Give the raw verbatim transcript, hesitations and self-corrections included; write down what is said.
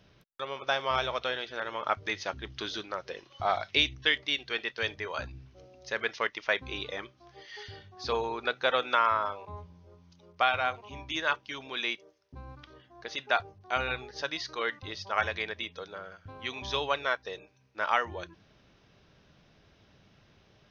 Para naman tayo mga kalokotoy ng isa na namang update sa CryptoZone natin. Uh, eight thirteen twenty twenty-one, seven forty-five A M So, nagkaroon ng parang hindi na-accumulate kasi da, uh, sa Discord is nakalagay na dito na yung Zoan natin na R one